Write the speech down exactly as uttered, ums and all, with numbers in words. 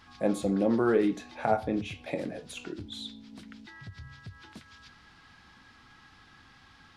and some number eight half inch panhead screws.